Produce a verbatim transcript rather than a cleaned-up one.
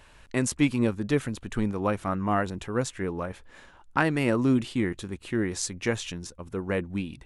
And speaking of the difference between the life on Mars and terrestrial life, I may allude here to the curious suggestions of the red weed.